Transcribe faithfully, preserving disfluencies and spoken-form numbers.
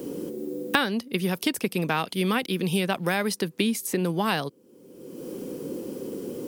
And if you have kids kicking about, you might even hear that rarest of beasts in the wild,